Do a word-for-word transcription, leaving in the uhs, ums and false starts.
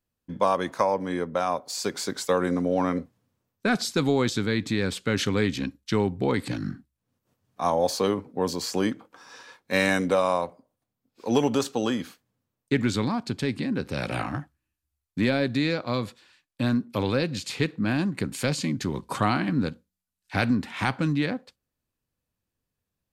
Bobby called me about six, six thirty in the morning. That's the voice of A T F Special Agent Joe Boykin. I also was asleep and uh, a little disbelief. It was a lot to take in at that hour. The idea of an alleged hitman confessing to a crime that hadn't happened yet.